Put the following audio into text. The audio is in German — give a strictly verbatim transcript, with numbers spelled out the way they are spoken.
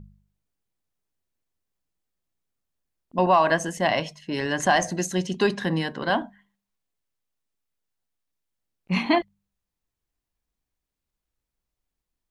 Oh wow, das ist ja echt viel. Das heißt, du bist richtig durchtrainiert, oder?